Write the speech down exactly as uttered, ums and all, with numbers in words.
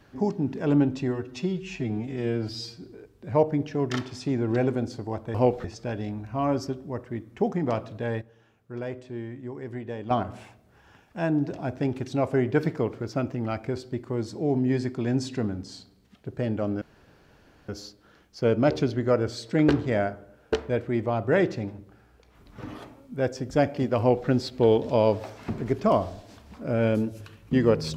Important element to your teaching is helping children to see the relevance of what they're studying. How is it what we're talking about today relate to your everyday life? And I think it's not very difficult with something like this because all musical instruments depend on this. So much as we've got a string here that we're vibrating, that's exactly the whole principle of a guitar. Um, you got